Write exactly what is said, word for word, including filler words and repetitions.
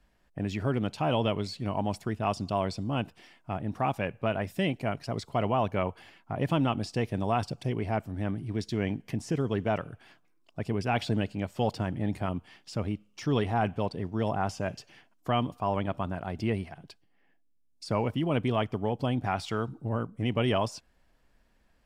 And as you heard in the title, that was, you know, almost three thousand dollars a month uh, in profit. But I think, because uh, that was quite a while ago, uh, if I'm not mistaken, the last update we had from him, he was doing considerably better. Like it was actually making a full-time income. So he truly had built a real asset from following up on that idea he had. So if you want to be like the role-playing pastor or anybody else